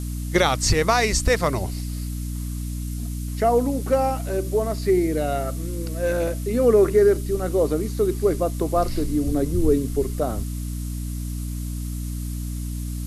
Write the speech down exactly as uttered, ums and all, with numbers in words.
Grazie, vai Stefano. Ciao Luca, eh, buonasera. Eh, io volevo chiederti una cosa, visto che tu hai fatto parte di una Juve importante,